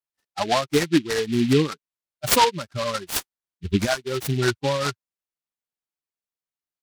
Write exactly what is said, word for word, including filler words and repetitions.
I walk everywhere in New York. I sold my cars. If we gotta go somewhere far,